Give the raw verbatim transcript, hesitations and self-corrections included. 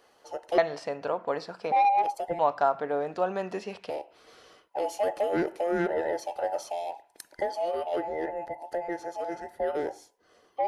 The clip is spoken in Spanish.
en el centro, por eso es que está como acá, pero eventualmente si es que el siete y el nueve se puede hacer, entonces hay un poquito más de esas flores.